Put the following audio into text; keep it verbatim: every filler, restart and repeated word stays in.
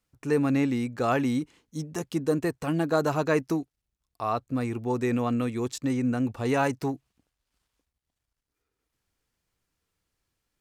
ಕತ್ಲೆ ಮನೆಲಿ ಗಾಳಿ ಇದ್ದಕ್ಕಿದ್ದಂತೆ ತಣ್ಣಗಾದ ಹಾಗಾಯ್ತು, ಆತ್ಮ ಇರ್ಬೋದೇನೋ ಅನ್ನೋ ಯೋಚ್ನೆಯಿಂದ್ ನಂಗ್ ಭಯ ಆಯ್ತು.